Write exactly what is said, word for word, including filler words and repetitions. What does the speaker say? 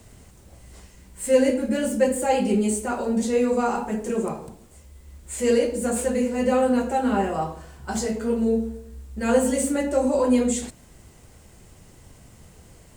Filip byl z Betsaidy, města Ondřejova a Petrova. Filip zase vyhledal Natanaela a řekl mu, nalezli jsme toho, o němž